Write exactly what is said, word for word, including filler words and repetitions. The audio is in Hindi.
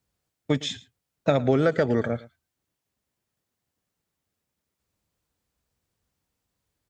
कुछ आ, बोलना क्या बोल रहा है?